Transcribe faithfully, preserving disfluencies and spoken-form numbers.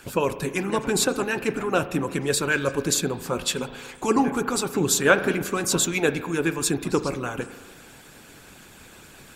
Forte, e non ho pensato neanche per un attimo che mia sorella potesse non farcela. Qualunque cosa fosse, anche l'influenza suina di cui avevo sentito parlare.